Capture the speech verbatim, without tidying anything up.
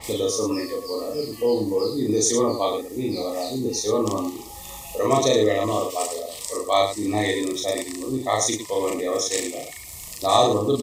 தரிசனம் பண்ணிட்டு போகிறாரு. இது போகும்பொழுது இந்த சிவனை பார்க்கறதுக்கு இங்கே வராது. இந்த சிவன் வந்து பிரம்மச்சாரி வேடமாக அவர் பார்க்குறாரு. அவர் பார்த்தீங்கன்னா எதுன்னு விசாரிக்கும் போது காசிக்கு போக வேண்டிய அவசியம் இல்லை. இந்த ஆறு வந்து